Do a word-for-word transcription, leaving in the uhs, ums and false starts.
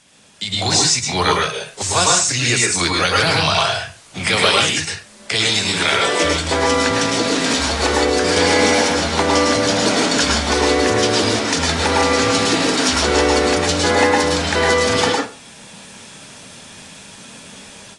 и гости города, вас приветствует программа «Говорит Калининград».